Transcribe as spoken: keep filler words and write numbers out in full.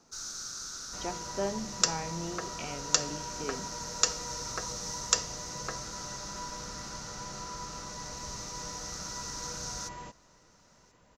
Justin, Marnie, and Melissa.